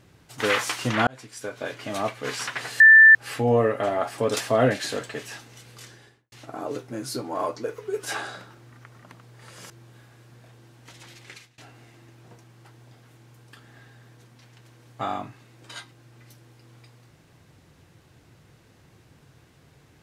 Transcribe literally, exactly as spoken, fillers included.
the schematics that I came up with for uh, for the firing circuit. Uh, let me zoom out a little bit. Um,